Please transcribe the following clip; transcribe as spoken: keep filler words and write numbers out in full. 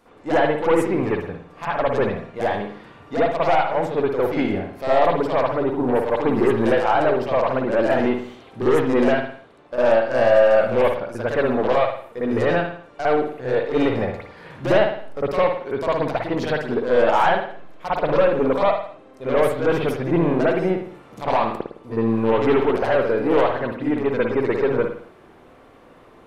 يعني كويسين جدا حق ربنا، يعني يبقى بقى عنصر التوفيق. فيا رب ان شاء الله الرحمن يكونوا موفقين باذن الله تعالى، وان شاء الله الرحمن يبقى الاهلي باذن الله آآ آآ موفق اذا كان المباراه اللي هنا او اللي هناك. ده اطلاق التحكيم بشكل عام. حتى مراقب اللقاء اللي هو السوداني شمس الدين المجدي طبعا بنوجه له كل تحيه وتقدير، هو حكم كبير جدا جدا جدا